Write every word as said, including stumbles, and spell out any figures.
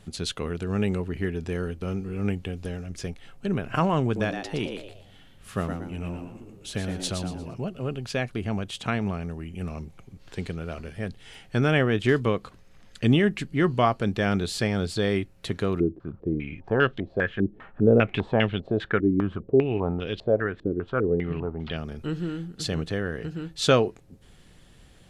Francisco, or they're running over here to there, or they're running to there, and I'm saying, wait a minute, how long would, would that, that take, take from, from, you know, San Anselmo? What, what exactly, how much timeline are we, you know, I'm thinking it out ahead. And then I read your book, and you're you're bopping down to San Jose to go to the, the therapy session, and then up to San Francisco to use a pool, and et cetera, et cetera, et cetera, when you were living down in mm-hmm, Cemetery. Mm-hmm. So